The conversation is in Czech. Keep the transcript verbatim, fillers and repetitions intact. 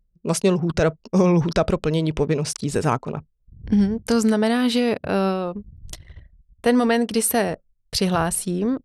vlastně lhůta, lhůta pro plnění povinností ze zákona. Mm, to znamená, že uh, ten moment, kdy se přihlásím